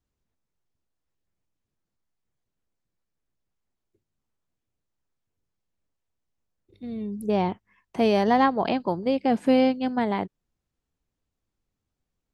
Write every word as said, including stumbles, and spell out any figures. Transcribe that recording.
Ừ, dạ. Thì à, lâu lâu bọn em cũng đi cà phê nhưng mà là